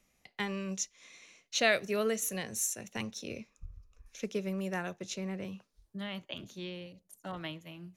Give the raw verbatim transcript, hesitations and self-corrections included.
and share it with your listeners. So thank you for giving me that opportunity. No, thank you. So amazing.